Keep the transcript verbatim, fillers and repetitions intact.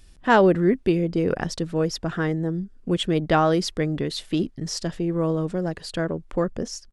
"How would root beer do?" asked a voice behind them, which made Dolly spring to his feet and Stuffy roll over like a startled porpoise.